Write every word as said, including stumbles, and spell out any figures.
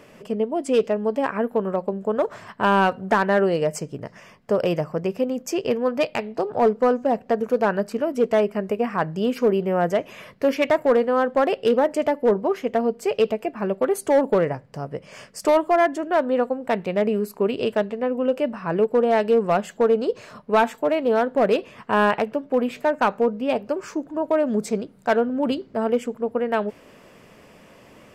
দেখে নেব যে এটার মধ্যে আর কোনো রকম কোনো দানা রয়ে গেছে কিনা। তো এই দেখো দেখে নিচ্ছি, এর মধ্যে একদম অল্প অল্প একটা দুটো দানা ছিল, যেটা এখান থেকে হাত দিয়েই সরিয়ে নেওয়া যায়। তো সেটা করে নেওয়ার পরে এবার যেটা করব সেটা হচ্ছে এটাকে ভালো করে স্টোর করে রাখতে হবে। স্টোর করার জন্য আমি এরকম কন্টেনার ইউজ করি। এই কন্টেনারগুলোকে ভালো করে আগে ওয়াশ করে নিই। ওয়াশ করে নেওয়ার পরে একদম পরিষ্কার কাপড় দিয়ে একদম শুকনো করে মুছে নিই, কারণ মুড়ি নাহলে শুকনো করে না